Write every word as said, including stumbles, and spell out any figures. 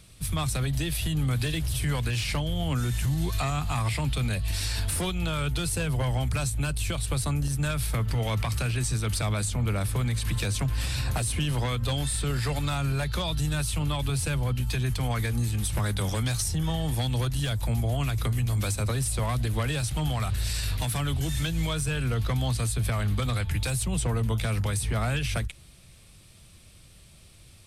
mars avec des films, des lectures, des chants, le tout à Argentonnay. Faune de Sèvres remplace Nature soixante-dix-neuf pour partager ses observations de la faune. Explication à suivre dans ce journal. La coordination Nord de Sèvres du Téléthon organise une soirée de remerciements vendredi à Combran. La commune ambassadrice sera dévoilée à ce moment-là. Enfin, le groupe Mesdemoiselles commence à se faire une bonne réputation sur le bocage bressuirais. Chaque